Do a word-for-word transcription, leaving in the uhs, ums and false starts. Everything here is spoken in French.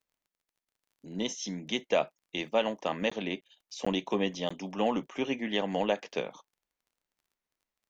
Nessim Guetta et Valentin Merlet sont les comédiens doublant le plus régulièrement l'acteur.